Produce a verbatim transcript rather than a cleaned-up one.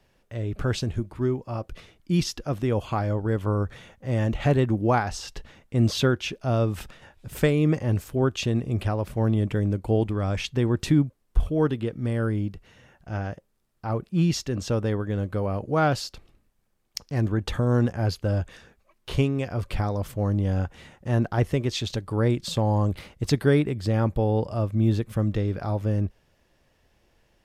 a person who grew up east of the Ohio River and headed west in search of fame and fortune in California during the gold rush. They were too poor to get married uh, out east, and so they were going to go out west and return as the King of California. And I think it's just a great song. It's a great example of music from Dave Alvin.